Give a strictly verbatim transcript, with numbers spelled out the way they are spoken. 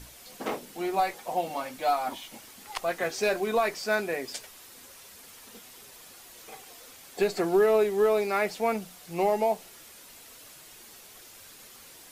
We like, oh my gosh. Like I said, we like Sundays. Just a really, really nice one. Normal.